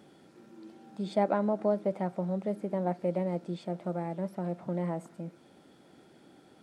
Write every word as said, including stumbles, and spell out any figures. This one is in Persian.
دیشب اما باز به تفاهم رسیدم و فعلا از دیشب تا به الان صاحبخونه هستیم.